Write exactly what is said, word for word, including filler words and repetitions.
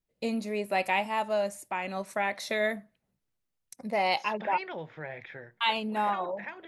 injuries. Like I have a spinal fracture that I got. Spinal fracture. I How know. how